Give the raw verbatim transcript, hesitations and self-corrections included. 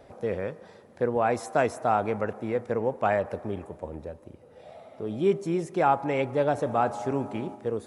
हैं, फिर वो आहिस्ता आहिस्ता आगे बढ़ती है, फिर वो पाया तकमील को पहुंच जाती है। तो ये चीज़ कि आपने एक जगह से बात शुरू की, फिर उस